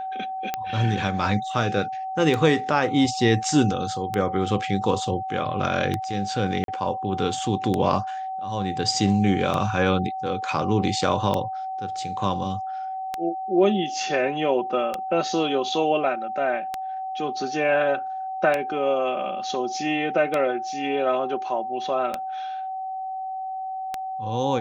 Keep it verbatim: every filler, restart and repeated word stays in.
那你还蛮快的。那你会带一些智能手表，比如说苹果手表来监测你跑步的速度啊，然后你的心率啊，还有你的卡路里消耗的情况吗？我我以前有的，但是有时候我懒得带，就直接带个手机，带个耳机，然后就跑步算了。哦，